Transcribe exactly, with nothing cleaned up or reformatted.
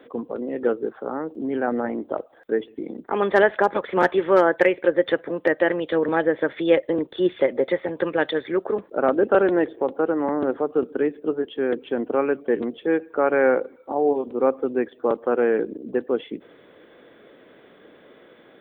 companie Gaz de France ni le-a înaintat veștiind. Am înțeles că aproximativ treisprezece puncte termice urmează să fie închise. De ce se întâmplă acest lucru? Radet are în exploatare în momentul de față treisprezece centrale termice care au o durată de exploatare depășită.